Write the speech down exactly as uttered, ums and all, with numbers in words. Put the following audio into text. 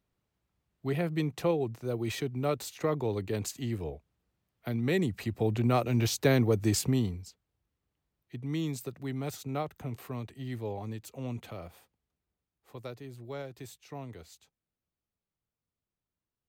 We have been told that we should not struggle against evil, and many people do not understand what this means. It means that we must not confront evil on its own turf, for that is where it is strongest.